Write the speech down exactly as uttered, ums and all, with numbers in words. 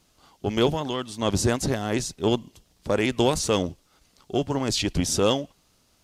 o meu valor dos novecentos reais eu farei doação, ou para uma instituição,